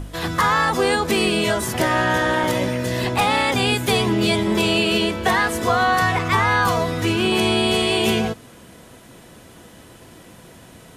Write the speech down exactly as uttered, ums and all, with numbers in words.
I will be your sky. Anything you need, that's what I'll be.